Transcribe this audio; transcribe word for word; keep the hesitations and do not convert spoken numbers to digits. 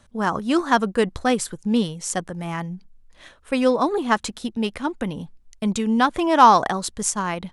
"Well, you'll have a good place with me," said the man, "for you'll only have to keep me company, and do nothing at all else beside."